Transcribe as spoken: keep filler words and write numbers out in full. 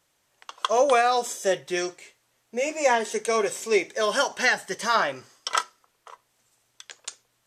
"Oh well," said Duke. "Maybe I should go to sleep. It'll help pass the time."